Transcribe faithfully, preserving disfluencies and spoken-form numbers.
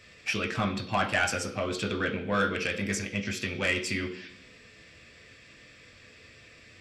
actually come to podcasts as opposed to the written word, which I think is an interesting way to